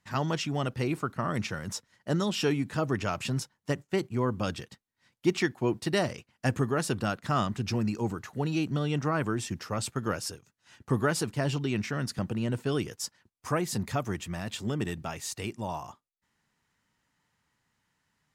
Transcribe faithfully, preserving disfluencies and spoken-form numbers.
how much you want to pay for car insurance, and they'll show you coverage options that fit your budget. Get your quote today at Progressive dot com to join the over twenty-eight million drivers who trust Progressive. Progressive Casualty Insurance Company and Affiliates. Price and coverage match limited by state law.